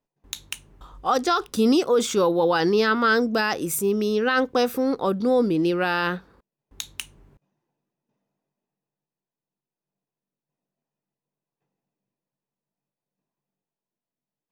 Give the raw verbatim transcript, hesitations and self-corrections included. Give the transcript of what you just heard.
Ọjọ́ kìíní oṣù Ọ̀wàwà ni a máa ń gba ìsinmi ráńpẹ́ fún ọdún òmìnira.